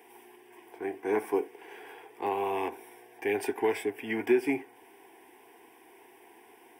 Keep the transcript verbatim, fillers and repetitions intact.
St. Barefoot. Uh, to answer a question for you, Dizzy.